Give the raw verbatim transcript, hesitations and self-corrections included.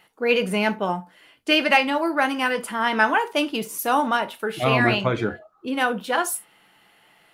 Great example. David, I know we're running out of time. I want to thank you so much for sharing. Oh, my pleasure. You know, just